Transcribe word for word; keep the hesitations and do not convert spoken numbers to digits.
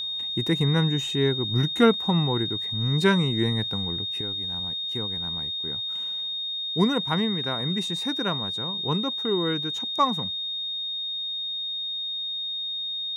이때 김남주 씨의 그 물결 펌 머리도 굉장히 유행했던 걸로 기억이 남아, 기억에 남아 있고요. 오늘 밤입니다. 엠비씨 새 드라마죠. 원더풀 월드 첫 방송.